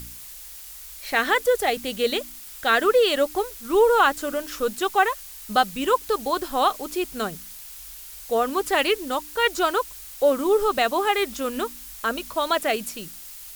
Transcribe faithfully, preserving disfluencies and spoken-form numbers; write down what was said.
সাহায্য চাইতে গেলে কারুরই এরকম রূঢ় আচরণ সহ্য করা বা বিরক্ত বোধ হওয়া উচিত নয়। কর্মচারীর ন্যক্কারজনক ও রূঢ় ব্যবহারের জন্য আমি ক্ষমা চাইছি।